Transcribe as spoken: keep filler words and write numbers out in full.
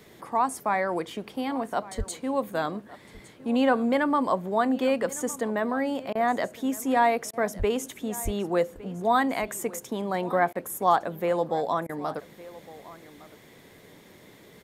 Crossfire, which you can with up to two of them. You need a minimum of one gig of system memory and a P C I Express-based P C with one X sixteen lane graphics slot available on your motherboard.